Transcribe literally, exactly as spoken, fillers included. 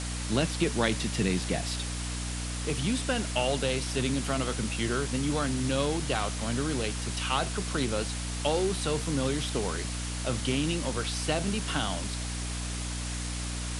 Let's get right to today's guest. If you spend all day sitting in front of a computer, then you are no doubt going to relate to Todd Kopriva's oh so familiar story of gaining over seventy pounds